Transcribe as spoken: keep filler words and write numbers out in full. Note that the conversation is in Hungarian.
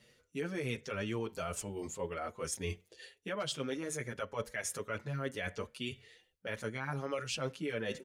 Jövő héttől a jóddal fogunk foglalkozni. Javaslom, hogy ezeket a podcastokat ne hagyjátok ki, mert a Gál hamarosan kijön egy